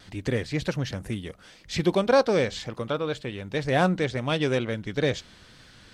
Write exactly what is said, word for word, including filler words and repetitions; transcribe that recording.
veintitrés. Y esto es muy sencillo. Si tu contrato es, el contrato de este oyente, es de antes de mayo del veintitrés,